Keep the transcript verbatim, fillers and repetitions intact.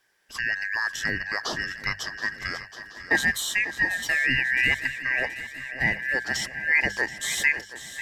Does it seem to you